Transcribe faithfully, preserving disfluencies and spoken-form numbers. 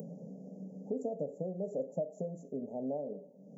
Which are the famous attractions in Hanoi?